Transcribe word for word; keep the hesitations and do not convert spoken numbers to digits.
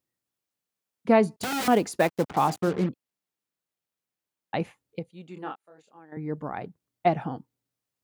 Guys, do not expect to prosper in life if you do not first honor your bride at home.